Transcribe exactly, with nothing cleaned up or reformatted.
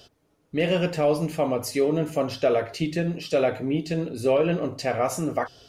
Mehrere tausend Formationen von Stalaktiten, Stalagmiten, Säulen und Terrassen wachsen